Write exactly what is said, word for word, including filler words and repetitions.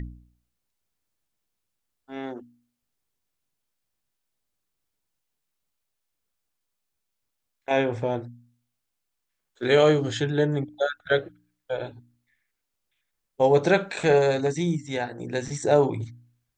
امم ايوه فعلا. الاي اي والماشين ليرنينج ده تراك، آه، هو تراك آه، لذيذ يعني، لذيذ قوي.